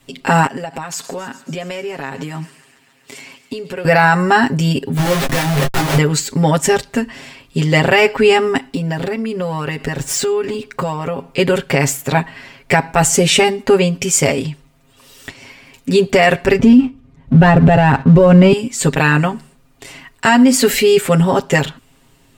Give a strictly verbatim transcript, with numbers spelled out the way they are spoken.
a La Pasqua di Ameria Radio, in programma di Wolfgang Amadeus Mozart, il Requiem in Re minore per soli, coro ed orchestra K seicentoventisei. Gli interpreti: Barbara Bonney, soprano, Anne-Sophie von Hotter,